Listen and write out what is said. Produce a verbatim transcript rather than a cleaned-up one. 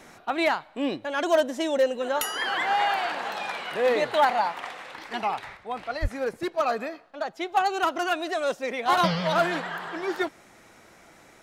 அப்படியா நான் நடுக்கோட திசை விடு எனக்கு கொஞ்சம் டேய் எத்து வரடா ஏண்டா உன் தலைய சீவர சீப்பாடா இது ஏண்டா சீப்பானது அப்புறம் தான் மியூசியம் வச்சிருக்கீங்க மியூசியம்